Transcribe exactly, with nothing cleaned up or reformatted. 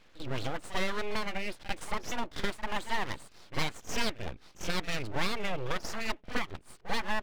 Resort style amenities to exceptional customer service. That's Champion. Champion's brand new Lakeside Apartments.